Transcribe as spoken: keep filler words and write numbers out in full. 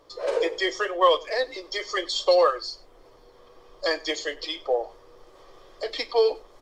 in different worlds and in different stores and different people. And people